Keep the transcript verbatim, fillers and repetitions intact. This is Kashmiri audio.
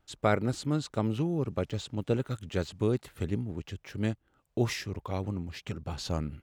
پرنس منز کمزور بچس متعلق اکھ جذبٲتی فلم وٕچھتھ چھ مےٚ اوٚش رُکاوُن مشکل باسان۔